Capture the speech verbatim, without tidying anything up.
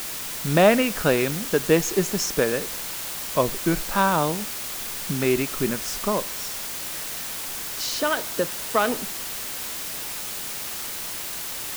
Many claim that this is the spirit of Ur Pal, Mary Queen of Scots. Shut the front